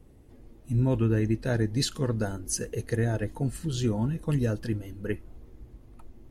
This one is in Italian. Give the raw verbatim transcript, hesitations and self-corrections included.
in modo da evitare discordanze e creare confusione con gli altri membri.